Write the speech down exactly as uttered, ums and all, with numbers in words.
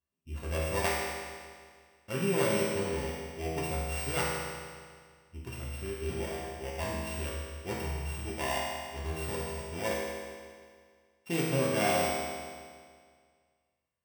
你回来说，而另外一个朋友我不想吃啊，你不想吃给我，我帮你吃，我总是吃不饱，我都瘦了好多了。这个朋友呢